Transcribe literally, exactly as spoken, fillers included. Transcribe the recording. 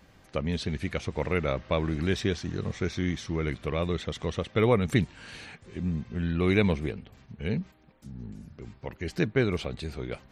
también significa socorrer a Pablo Iglesias, y yo no sé si su electorado, esas cosas, pero bueno, en fin, lo iremos viendo, ¿eh? Porque este Pedro Sánchez, oiga,